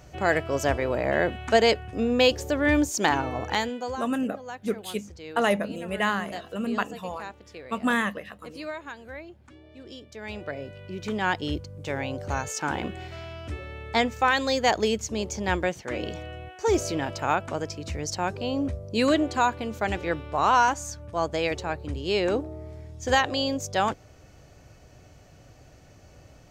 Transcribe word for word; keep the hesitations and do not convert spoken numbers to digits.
particles everywhere, but it makes the room smell. And the last thing the lecturer wants to do is be in a room that feels like a cafeteria. If you are hungry, you eat during break. You do not eat during class time. And finally, that leads me to number three. Please do not talk while the teacher is talking. You wouldn't talk in front of your boss while they are talking to you. So that means don't